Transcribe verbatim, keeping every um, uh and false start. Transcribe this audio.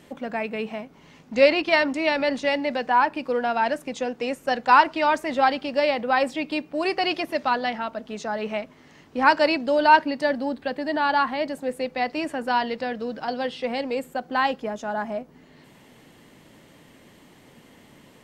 लगाई गई है। डेयरी के एमडी एमएल जैन ने बताया कि कोरोना वायरस के चलते सरकार की ओर से जारी की गई एडवाइजरी की पूरी तरीके से पालना यहां पर की जा रही है। यहां करीब दो लाख लीटर दूध प्रतिदिन आ रहा है, जिसमें से पैंतीस हजार लीटर दूध अलवर शहर में सप्लाई किया जा रहा है।